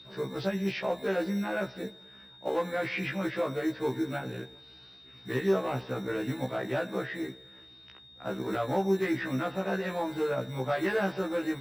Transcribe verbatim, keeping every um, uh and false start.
چون مثلا یه شاپر از این نرفته آقا میاد شیش ماه شاپری توفیق نداره، برید آقا هستن برادی مقید باشید. از علما بوده ایشون، نه فقط امام زاده، مقید هستن برادی